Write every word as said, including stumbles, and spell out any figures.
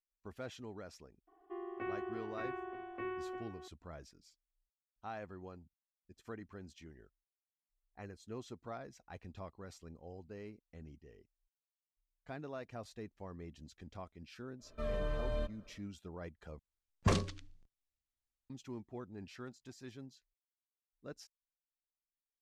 Professional wrestling, like real life, is full of surprises. Hi, everyone. It's Freddie Prinze Junior And it's no surprise I can talk wrestling all day, any day. Kind of like how State Farm agents can talk insurance and help you choose the right cover. When it comes to important insurance decisions, let's